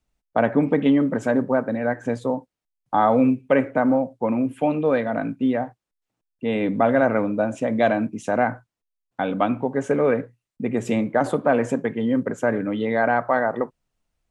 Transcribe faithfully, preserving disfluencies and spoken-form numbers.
para que un pequeño empresario pueda tener acceso a un préstamo con un fondo de garantía que, valga la redundancia, garantizará al banco que se lo dé, de que si en caso tal ese pequeño empresario no llegara a pagarlo,